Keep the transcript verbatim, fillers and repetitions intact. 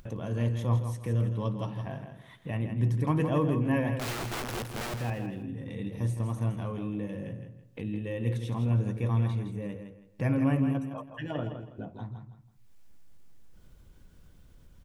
تبقى زيك شخص كده بتوضح، يعني بتتربط قوي بدماغك بتاع ال- الحصة مثلا أو الليكتشر اللي أنا بذاكرها ماشي إزاي. تعمل مايند مابس أو حاجة ولا لأ؟